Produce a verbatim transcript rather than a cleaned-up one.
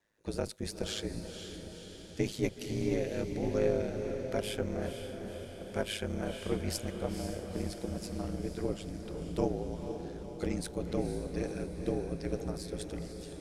козацької старшини. Тих, які були першими, першими провісниками українського національного відродження, того довгого, українського довгого, довгого дев'ятнадцятого століття.